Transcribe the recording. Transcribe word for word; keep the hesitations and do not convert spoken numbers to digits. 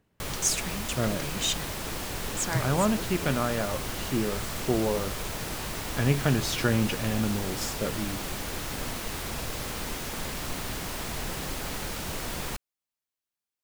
Strange relation. Sorry. I want to keep an eye out here for any kind of strange animals that we...